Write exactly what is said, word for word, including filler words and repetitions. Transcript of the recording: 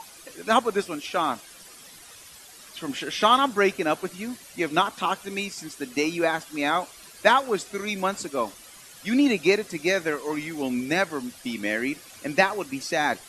How about this one, Sean? It's from Sean, I'm breaking up with you. You have not talked to me since the day you asked me out. That was three months ago. You need to get it together or you will never be married, and that would be sad.